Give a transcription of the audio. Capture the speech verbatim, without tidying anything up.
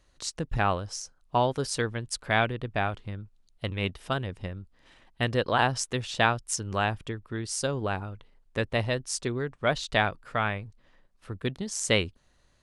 reached the palace, all the servants crowded about him and made fun of him, and at last their shouts and laughter grew so loud that the head steward rushed out crying, "For goodness' sake,